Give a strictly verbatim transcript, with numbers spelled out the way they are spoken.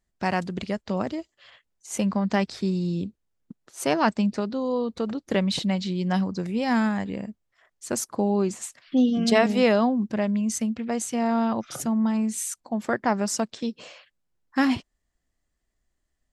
parada obrigatória, sem contar que, sei lá, tem todo, todo o trâmite, né, de ir na rodoviária, essas coisas. De Sim. avião, pra mim, sempre vai ser a opção mais confortável. Só que, ai,